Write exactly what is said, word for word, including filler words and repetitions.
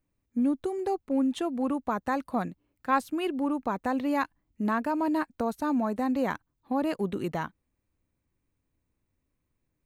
ᱧᱩᱛᱩᱢ ᱫᱚ ᱯᱩᱧᱪᱚ ᱵᱩᱨᱩ ᱯᱟᱛᱟᱞ ᱠᱷᱚᱱ ᱠᱟᱥᱢᱤᱨ ᱵᱩᱨᱩ ᱯᱟᱛᱟᱞ ᱨᱮᱭᱟᱜ ᱱᱟᱜᱟᱢᱟᱱᱟᱜ ᱛᱚᱥᱟ ᱢᱚᱭᱫᱟᱱ ᱨᱮᱭᱟᱜ ᱦᱚᱨᱼᱮ ᱩᱫᱩᱜ ᱮᱫᱟ ᱾